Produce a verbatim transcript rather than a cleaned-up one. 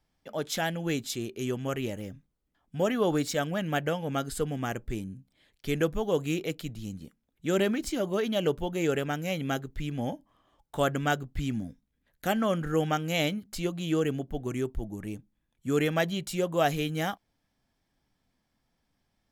ochan weche e yo moriere, moriwo weche ang'wen madongo mag somo mar piny, kendo pogogi e kidienje. Yore mitiyogo inyalo pog e yore mang'eny mag pimo kod mag pimo, ka nonro mang'eny tiyo gi yore mopogore opogore. Yore ma ji tiyogo ahinya